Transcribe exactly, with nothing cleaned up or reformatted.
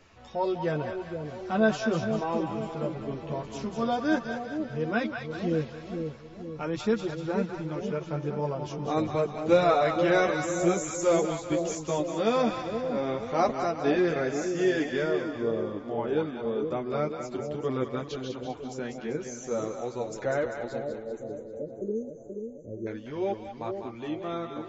qolgani ana shu mavzu tarafida tortishuv bo'ladi. Demak, Alisher biz bilan tinglovchilar qanday bog'lanishi mumkin? Albatta, agar siz O'zbekistonni har qanday Rossiyaga moyil davlat strukturalaridan chiqishni xohlasangiz, ozod Skype, ozod agar yo'q, ma'qullayman,